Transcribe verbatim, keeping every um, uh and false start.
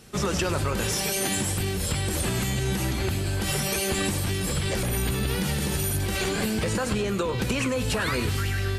Los Jonas Brothers. Estás viendo Disney Channel.